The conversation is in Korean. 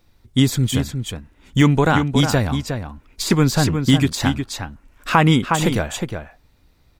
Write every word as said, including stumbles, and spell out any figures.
이승준, 이승준 윤보라, 윤보라 이자영, 이자영 시분산, 시분산 이규창, 이규창 한이, 한이 최결. 최결.